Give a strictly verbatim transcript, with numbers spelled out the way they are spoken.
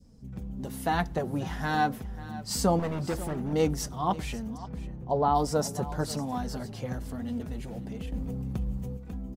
The fact that we have so many different M I Gs options allows us to personalize our care for an individual patient.